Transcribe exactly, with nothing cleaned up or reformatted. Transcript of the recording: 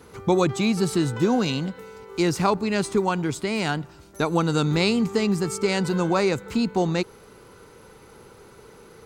But what Jesus is doing is helping us to understand that one of the main things that stands in the way of people making